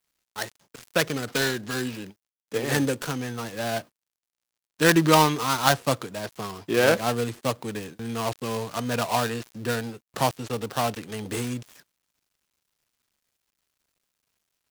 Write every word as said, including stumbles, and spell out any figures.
like second or third version. Damn. It ended up coming like that. Dirty Brown, I, I fuck with that song. Yeah? Like, I really fuck with it. And also, I met an artist during the process of the project named Bage.